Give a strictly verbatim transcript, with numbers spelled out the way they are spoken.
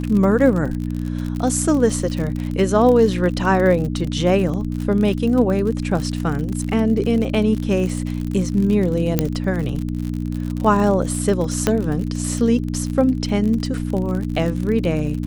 murderer. A solicitor is always retiring to jail for making away with trust funds, and in any case is merely an attorney, while a civil servant sleeps from ten to four every day